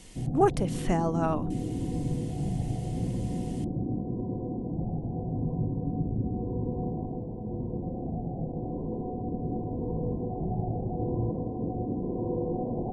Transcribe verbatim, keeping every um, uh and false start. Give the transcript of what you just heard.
What a fellow!